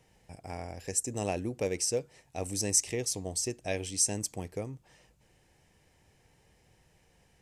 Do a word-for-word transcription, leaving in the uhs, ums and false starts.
à rester dans la loupe avec ça, à vous inscrire sur mon site r j sands point com.